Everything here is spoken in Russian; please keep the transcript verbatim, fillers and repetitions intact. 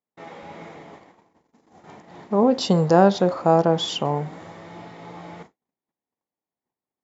очень даже хорошо